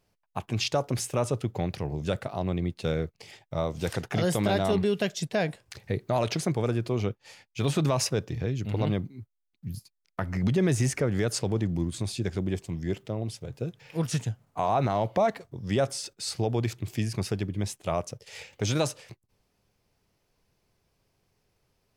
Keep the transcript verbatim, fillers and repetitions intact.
A ten štát tam stráca tú kontrolu vďaka anonymite, vďaka kryptomenám. Ale strátil by ju tak či tak. Hej, no ale čo chcem povedať je to, že, že to sú dva svety. Hej? Že podľa mm-hmm. mňa, ak budeme získavať viac slobody v budúcnosti, tak to bude v tom virtuálnom svete. Určite. A naopak, viac slobody v tom fyzickom svete budeme strácať. Takže teraz